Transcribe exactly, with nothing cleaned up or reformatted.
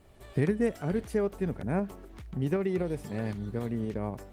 ベルデ・アルチェオっていうのかな、緑色ですね、緑色。